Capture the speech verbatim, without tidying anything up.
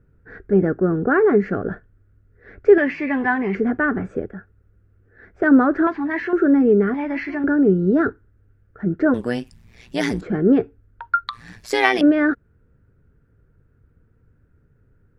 背得滚瓜烂熟了。这个市政纲领是他爸爸写的，像毛超从他叔叔那里拿来的市政纲领一样，很正规，也很全面。虽然里面